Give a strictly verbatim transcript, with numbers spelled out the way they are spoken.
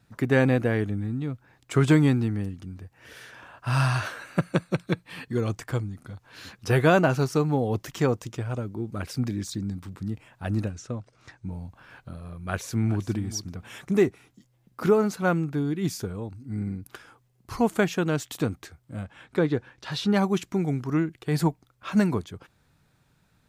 그대 안의 다이어리는요, 조정현 님의 얘기인데, 아, 이걸 어떡합니까? 제가 나서서 뭐 어떻게 어떻게 하라고 말씀드릴 수 있는 부분이 아니라서 뭐 어, 말씀 못 드리겠습니다. 근데 그런 사람들이 있어요. 음, 프로페셔널 스튜던트. 그러니까 이제 자신이 하고 싶은 공부를 계속 하는 거죠.